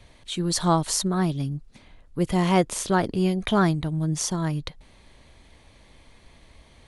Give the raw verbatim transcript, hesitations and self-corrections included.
She was half smiling, with her head slightly inclined on one side.